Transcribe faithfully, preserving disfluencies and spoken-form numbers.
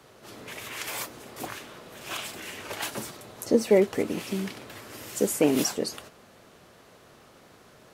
It's just very pretty. It's the same, it's just